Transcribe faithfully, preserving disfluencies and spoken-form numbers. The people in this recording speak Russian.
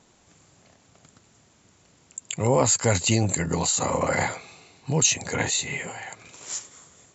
у вас картинка голосовая очень красивая